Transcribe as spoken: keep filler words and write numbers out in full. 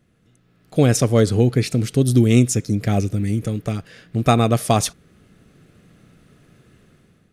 Com essa voz rouca, estamos todos doentes aqui em casa também, então tá, não tá nada fácil.